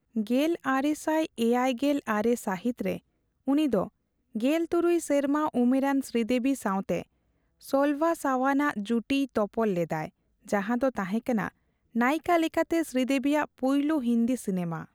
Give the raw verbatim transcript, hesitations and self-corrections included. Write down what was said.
ᱜᱮᱞᱟᱨᱮᱥᱟᱭ ᱮᱭᱟᱭᱜᱮᱞ ᱟᱨᱮ ᱥᱟᱹᱦᱤᱛ ᱨᱮ, ᱩᱱᱤ ᱫᱚ ᱜᱮᱞᱛᱩᱨᱩᱭ ᱥᱮᱨᱢᱟ ᱩᱢᱮᱨᱟᱱ ᱥᱨᱤᱫᱮᱵᱤ ᱥᱟᱣᱛᱮ ᱥᱚᱞᱵᱷᱟᱥᱟᱣᱟᱱᱼᱟᱜ ᱡᱩᱴᱤᱭ ᱛᱚᱯᱚᱞ ᱞᱮᱫᱟᱭ, ᱡᱟᱦᱟᱸ ᱫᱚ ᱛᱟᱦᱮᱸᱠᱟᱱᱟ ᱱᱟᱭᱤᱠᱟ ᱞᱮᱠᱟᱛᱮ ᱥᱨᱤᱫᱮᱵᱤᱭᱟᱜ ᱯᱩᱭᱞᱩ ᱦᱤᱱᱫᱤ ᱥᱤᱱᱮᱢᱟ ᱾